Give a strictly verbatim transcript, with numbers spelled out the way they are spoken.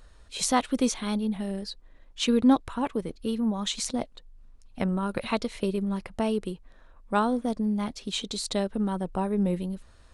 She sat with his hand in hers. She would not part with it even while she slept, and Margaret had to feed him like a baby, rather than that he should disturb her mother by removing it.